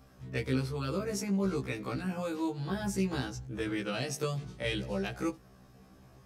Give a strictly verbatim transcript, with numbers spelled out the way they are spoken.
de que los jugadores se involucren con el juego más y más. Debido a esto, el Hola Club